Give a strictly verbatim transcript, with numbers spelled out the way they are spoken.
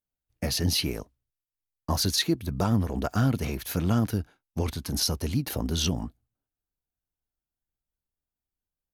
Essentieel. Als het schip de baan rond de aarde heeft verlaten, wordt het een satelliet van de zon.